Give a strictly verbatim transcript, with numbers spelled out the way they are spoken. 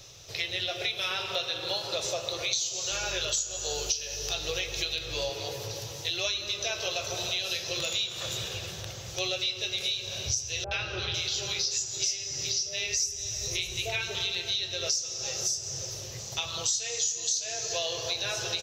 che nella prima alba del mondo ha fatto risuonare la sua voce all'orecchio dell'uomo e lo ha invitato alla comunione con la vita, con la vita divina, svelandogli i suoi sentieri, misteri e indicandogli le vie della salvezza. A Mosè, suo servo, ha ordinato di